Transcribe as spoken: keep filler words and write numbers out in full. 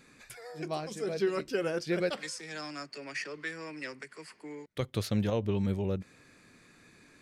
Že má, to že, v životě ne. Že Když jsi hrál na Toma Shelbyho, měl bekovku. Tak to jsem dělal, bylo mi vole